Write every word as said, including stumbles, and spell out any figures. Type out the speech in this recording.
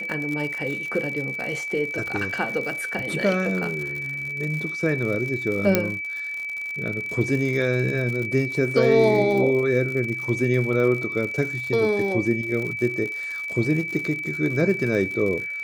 あの毎回いくら両替してとかカードが使えないとか。めんどくさいのはあれでしょ、あの、うん、あの小銭があの電車代をやるのに小銭をもらうとか、タクシー乗って小銭が出て、うん、小銭って結局慣れてないと